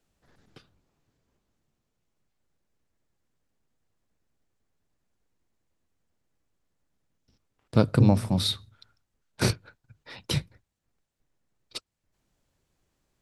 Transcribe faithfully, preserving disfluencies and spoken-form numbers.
Pas comme en France.